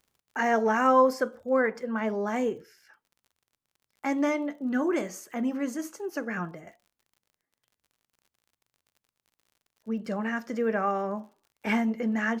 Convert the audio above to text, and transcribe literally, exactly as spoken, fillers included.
I allow support in my life. And then notice any resistance around it. We don't have to do it all. And imagine